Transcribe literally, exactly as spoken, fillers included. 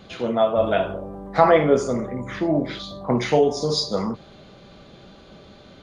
to another level. Coming with an improved control system